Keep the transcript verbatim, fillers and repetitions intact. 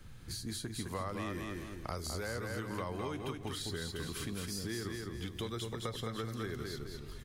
Isso equivale a zero vírgula oito por cento do financeiro de todas as exportações brasileiras.